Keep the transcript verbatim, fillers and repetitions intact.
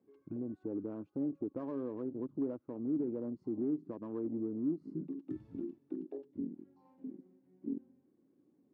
Même sur Albert Einstein, tu ne veux pas re retrouver la formule égale M C deux, histoire d'envoyer du bonus.